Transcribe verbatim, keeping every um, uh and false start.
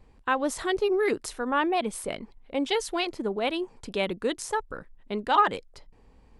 I was hunting roots for my medicine, and just went to the wedding to get a good supper, and got it.